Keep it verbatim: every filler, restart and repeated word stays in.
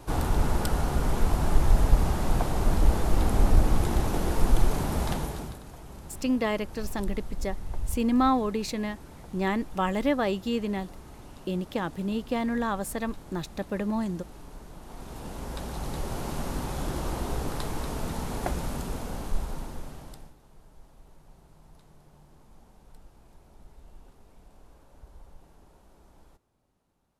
Casting director സംഘടിപ്പിച്ച cinema ഓഡിഷന് ഞാൻ വളരെ വൈകിയതിനാൽ എനിക്ക് അഭിനയിക്കാനുള്ള അവസരം നഷ്ടപ്പെടുമോ എന്തോ.